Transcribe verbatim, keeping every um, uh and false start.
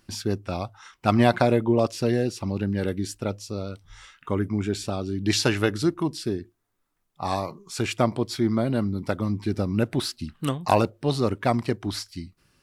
světa. Tam nějaká regulace je, samozřejmě registrace, kolik můžeš sázet. Když seš v exekuci a seš tam pod svým jménem, tak on tě tam nepustí. No. Ale pozor, kam tě pustí.